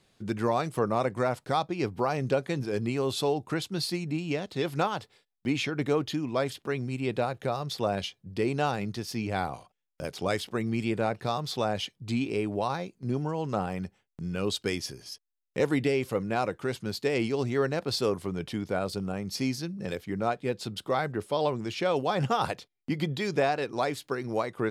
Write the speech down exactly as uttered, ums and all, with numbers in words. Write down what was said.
The drawing for an autographed copy of Brian Duncan's A Neo Soul Christmas C D yet? If not, be sure to go to lifespringmedia.com slash day nine to see how. That's lifespringmedia.com slash D-A-Y numeral nine, no spaces. Every day from now to Christmas Day, you'll hear an episode from the two thousand nine season, and if you're not yet subscribed or following the show, why not? You can do that at LifespringWhyChristmas.